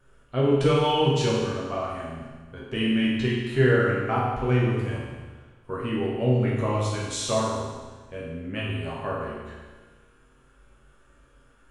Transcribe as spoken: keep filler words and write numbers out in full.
I will tell all children about him, that they may take care and not play with him, for he will only cause them sorrow and many a heartache.